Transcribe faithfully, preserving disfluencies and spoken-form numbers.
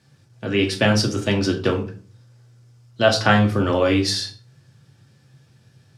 at the expense of the things that don't. Less time for noise,